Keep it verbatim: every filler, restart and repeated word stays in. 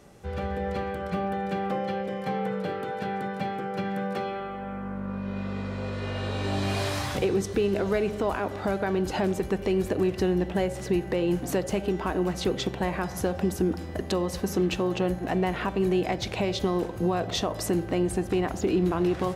It was been a really thought out programme in terms of the things that we've done in the places we've been. So taking part in West Yorkshire Playhouse has opened some doors for some children, and then having the educational workshops and things has been absolutely invaluable.